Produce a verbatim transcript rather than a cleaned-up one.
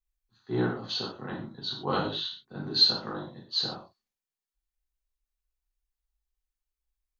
The fear of suffering is worse than the suffering itself.